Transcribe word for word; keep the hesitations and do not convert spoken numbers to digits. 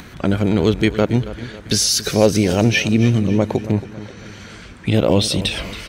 eine von den U S B-Platten, bis quasi ranschieben und dann mal gucken, wie das aussieht.